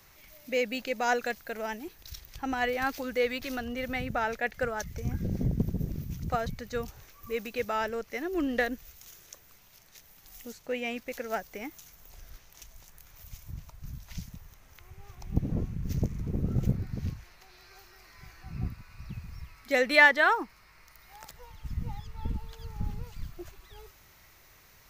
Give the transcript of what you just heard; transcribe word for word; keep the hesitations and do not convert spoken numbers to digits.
Baby के बाल cut करवाने। हमारे यहाँ कुलदेवी के मंदिर में ही बाल कट करवाते हैं। फर्स्ट जो बेबी के बाल होते हैं ना, मुंडन, उसको यहीं पे करवाते हैं। जल्दी आ जाओ।